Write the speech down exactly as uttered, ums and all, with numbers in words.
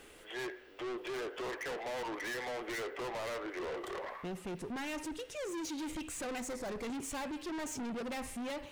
de, do diretor, que é o Mauro Lima, um diretor maravilhoso. Perfeito. Maestro, o que, que existe de ficção nessa história? Porque a gente sabe que uma cinebiografia